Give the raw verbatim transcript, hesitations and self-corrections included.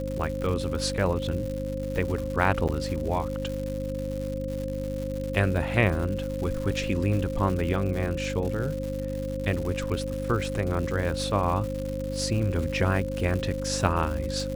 Like those of a skeleton, they would rattle as he walked. And the hand with which he leaned upon the young man's shoulder, and which was the first thing Andrea saw, seemed of gigantic size.